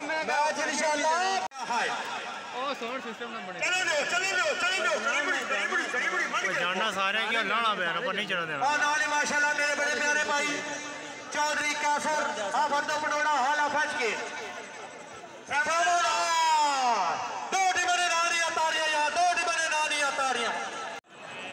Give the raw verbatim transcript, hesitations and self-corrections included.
match इंशाल्लाह हाय ओ sound system ना बने चलो लो चलो लो चलो लो चली बड़ी चली बड़ी चली बड़ी मार जानना सारे कि लाना बयान पर नहीं चढ़ने देना और नाले माशाल्लाह मेरे बड़े प्यारे भाई चौधरी कासर आ बंदो पटोड़ा हाला फज के दो टीमें नारियां तारियां यार दो टीमें नारियां तारियां